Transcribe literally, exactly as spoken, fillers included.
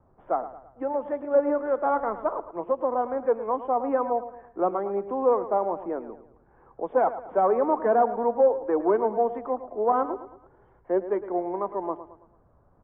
Yo no sé quién le dijo que yo estaba cansado. Nosotros realmente no sabíamos la magnitud de lo que estábamos haciendo. O sea, sabíamos que era un grupo de buenos músicos cubanos, gente con una formación